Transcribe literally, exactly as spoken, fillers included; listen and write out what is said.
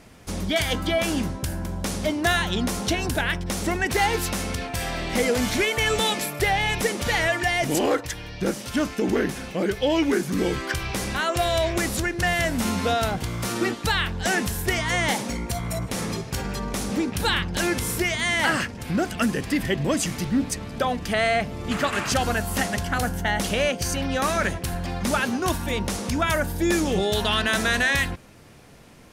Yet again! And Martin came back from the dead! Pale and green he looks, dead and buried! What? That's just the way I always look! I'll always remember! We battered City! We battered City! Ah! Not under Div Head Moise, you didn't! Don't care! You got the job on a technicality! Que signore! You are nothing! You are a fool! Hold on a minute!